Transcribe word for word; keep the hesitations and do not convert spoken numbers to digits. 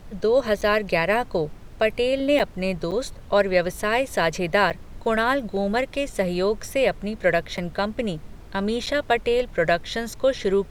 दो हजार ग्यारह को, पटेल ने अपने दोस्त और व्यवसाय साझेदार कुणाल गूमर के सहयोग से अपनी production company, Amisha Patel productions को शुरू